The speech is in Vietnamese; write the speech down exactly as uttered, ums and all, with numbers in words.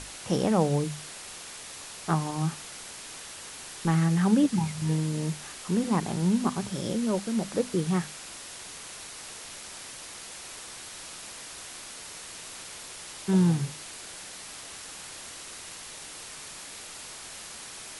Thẻ rồi. Ờ. Mà hông biết là, ừm, hổng biết là bạn muốn bỏ thẻ vô cái mục đích gì ha? Ừm.